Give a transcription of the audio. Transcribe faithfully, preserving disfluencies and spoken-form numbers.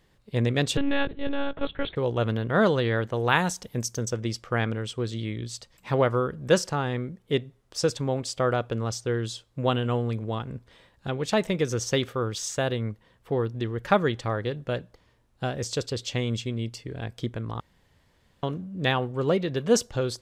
And they mentioned that in uh, PostgreSQL eleven and earlier, the last instance of these parameters was used. However, this time, it system won't start up unless there's one and only one, uh, which I think is a safer setting for the recovery target, but uh, it's just a change you need to uh, keep in mind. Now, related to this post,